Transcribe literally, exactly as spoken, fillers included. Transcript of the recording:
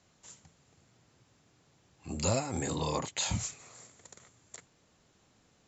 да милорд